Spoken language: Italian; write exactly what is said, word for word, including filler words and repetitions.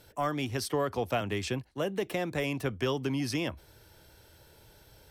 Army Historical Foundation led the campaign to build the museum.